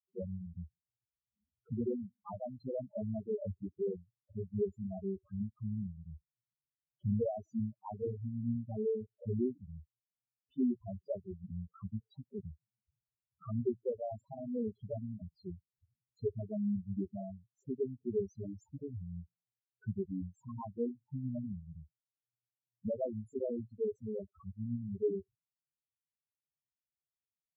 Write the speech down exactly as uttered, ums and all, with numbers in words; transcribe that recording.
그들은 아담처럼 언약을 어기고 거기에 생활을 강력하는 존재하신 아들 하나님과의 애를 피 발자국으로 가득 찼거든. 감독자가 사람을 기다리는 같이 제사장의 무리가 세겜길에서 살해하며 그들이 사악을 행하는 내가 이스라엘 집에서 가지는 일을